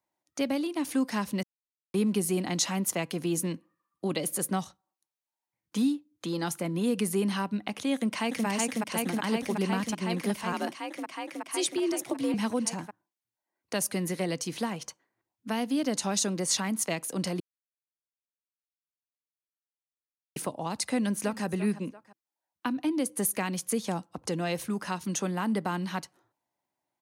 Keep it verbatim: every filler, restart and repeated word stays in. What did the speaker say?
Der Berliner Flughafen ist dem gesehen ein Scheinswerk gewesen. Oder ist es noch? Die, die ihn aus der Nähe gesehen haben, erklären kalkweiß, dass man alle Problematiken im Griff habe. Sie spielen das Problem herunter. Das können sie relativ leicht, weil wir der Täuschung des Scheinswerks unterliegen. Die vor Ort können uns locker belügen. Am Ende ist es gar nicht sicher, ob der neue Flughafen schon Landebahnen hat